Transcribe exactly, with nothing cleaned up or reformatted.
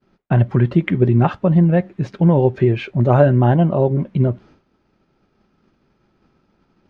Eine Politik über die Nachbarn hinweg ist uneuropäisch und daher in meinen Augen inakzeptabel.